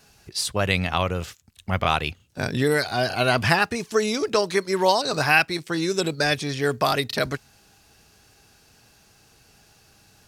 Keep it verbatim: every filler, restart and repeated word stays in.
sweating out of my body. Uh, you're, I, and I'm happy for you. Don't get me wrong. I'm happy for you that it matches your body temperature.